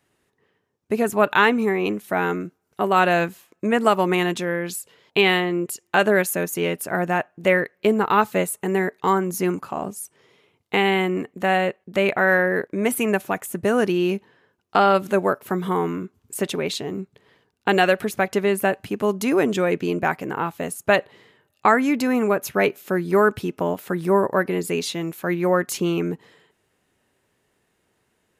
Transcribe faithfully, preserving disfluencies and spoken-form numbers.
Because what I'm hearing from a lot of mid-level managers and other associates are that they're in the office and they're on Zoom calls, and that they are missing the flexibility of the work from home situation. Another perspective is that people do enjoy being back in the office, but are you doing what's right for your people, for your organization, for your team?